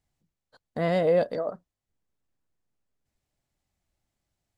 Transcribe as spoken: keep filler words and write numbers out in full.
É, eu, eu-